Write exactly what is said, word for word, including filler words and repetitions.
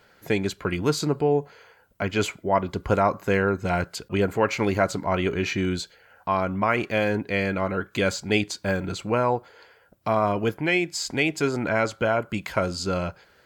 thing is pretty listenable. I just wanted to put out there that we unfortunately had some audio issues on my end and on our guest Nate's end as well. Uh, with Nate's, Nate's isn't as bad because uh,